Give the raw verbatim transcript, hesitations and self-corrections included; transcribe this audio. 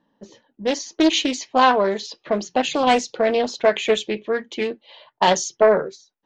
This species flowers from specialized perennial structures referred to as spurs.